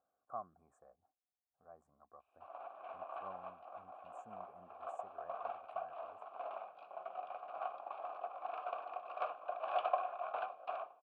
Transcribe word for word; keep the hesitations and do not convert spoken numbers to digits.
"Come," he said, rising abruptly, and throwing the unconsumed end of his cigarette into the fireplace.